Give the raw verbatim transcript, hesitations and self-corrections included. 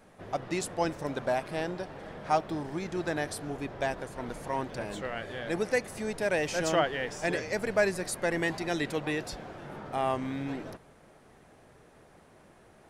At this point from the back end, how to redo the next movie better from the front end. That's right, yeah. It will take a few iterations. That's right, yes. And yeah. everybody's experimenting a little bit. Um,